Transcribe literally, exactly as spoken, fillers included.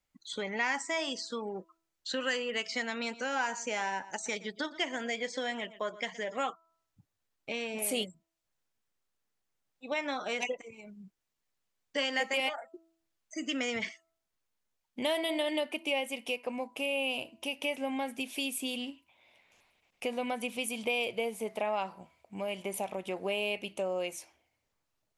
su enlace y su, su redireccionamiento hacia, hacia YouTube, que es donde ellos suben el podcast de rock. Eh, sí. Y bueno, este, te la tengo... Sí, dime, dime. No, no, no, no, que te iba a decir que como que, que, que es lo más difícil, que es lo más difícil de, de ese trabajo, como el desarrollo web y todo eso.